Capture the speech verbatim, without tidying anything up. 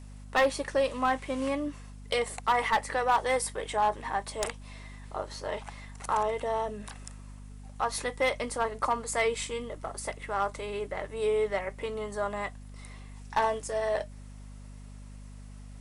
Basically, in my opinion, if I had to go about this, which I haven't had to, obviously, I'd um, I'd slip it into like a conversation about sexuality, their view, their opinions on it, and uh,